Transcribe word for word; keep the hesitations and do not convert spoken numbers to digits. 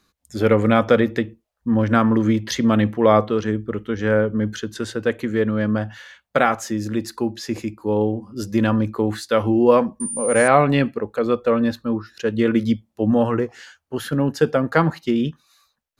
Zrovna tady teď možná mluví tři manipulátoři, protože my přece se taky věnujeme práci s lidskou psychikou, s dynamikou vztahů a reálně, prokazatelně jsme už řadě lidí pomohli posunout se tam, kam chtějí.